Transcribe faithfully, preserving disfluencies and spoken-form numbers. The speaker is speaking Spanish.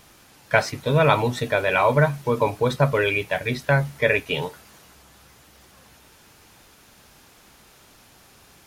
Casi toda la música de la obra fue compuesta por el guitarrista Kerry King.